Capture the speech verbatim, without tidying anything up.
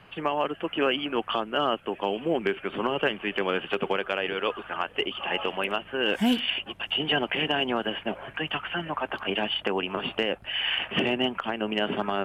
回るときはいいのかなとか思うんですけど、そのあたりについてもですね、ちょっとこれからいろいろ伺っていきたいと思います。はい、今神社の境内にはですね、本当にたくさんの方がいらしておりまして、青年会の皆様